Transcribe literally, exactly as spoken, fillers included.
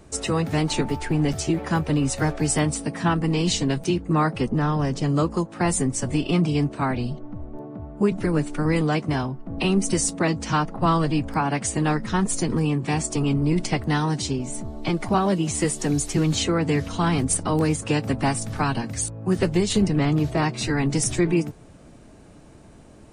This joint venture between the two companies represents the combination of deep market knowledge and local presence of the Indian Party. Wipro with Viral Lucknow aims to spread top-quality products and are constantly investing in new technologies and quality systems to ensure their clients always get the best products, with a vision to manufacture and distribute